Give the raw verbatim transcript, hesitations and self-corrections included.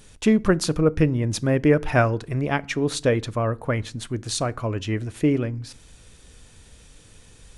Two principal opinions may be upheld in the actual state of our acquaintance with the psychology of the feelings.